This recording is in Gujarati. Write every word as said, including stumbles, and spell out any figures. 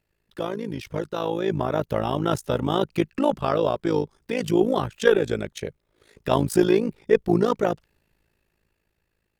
ભૂતકાળની નિષ્ફળતાઓએ મારા તણાવના સ્તરમાં કેટલો ફાળો આપ્યો તે જોવું આશ્ચર્યજનક છે. કાઉન્સેલિંગ એ પુનઃપ્રાપ્તિ